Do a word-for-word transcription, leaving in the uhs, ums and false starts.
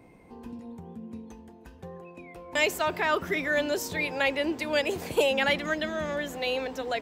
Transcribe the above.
I saw Kyle Krieger in the street and I didn't do anything, and I didn't remember his name until like